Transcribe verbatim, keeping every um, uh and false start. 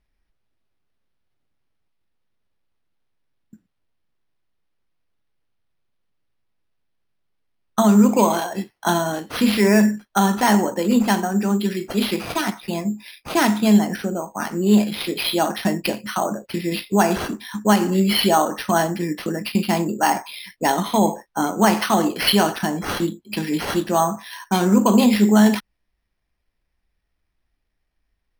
哦，如果呃，其实呃，在我的印象当中，就是即使夏天夏天来说的话，你也是需要穿整套的，就是外洗外衣需要穿，就是除了衬衫以外，然后呃，外套也需要穿西就是西装。呃，如果面试官